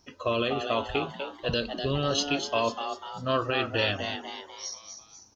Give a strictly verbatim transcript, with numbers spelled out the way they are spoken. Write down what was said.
college hockey at the University of Notre Dame.